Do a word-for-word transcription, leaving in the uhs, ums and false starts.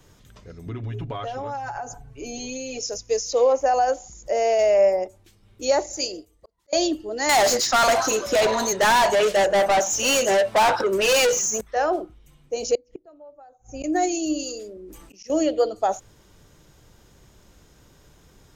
É um número muito baixo, então, né? As, isso, as pessoas, elas... É, e assim, o tempo, né? A gente fala que, que a imunidade aí da, da vacina é quatro meses, então tem gente que tomou vacina em junho do ano passado.